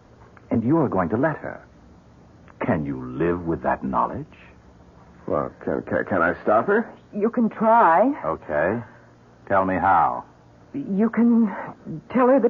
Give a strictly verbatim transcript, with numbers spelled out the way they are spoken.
And you are going to let her. Can you live with that knowledge? Well, can, can, can I stop her? You can try. Okay. Tell me how. You can tell her that